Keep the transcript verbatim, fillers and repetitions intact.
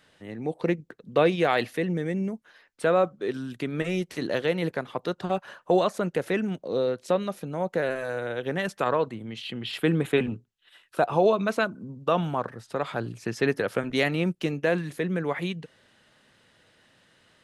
يعني المخرج ضيع الفيلم منه بسبب ال- كمية الأغاني اللي كان حاططها. هو أصلا كفيلم آه، اتصنف إن هو كغناء استعراضي، مش مش فيلم فيلم. فهو مثلا دمر الصراحة سلسلة الأفلام دي. يعني يمكن ده الفيلم الوحيد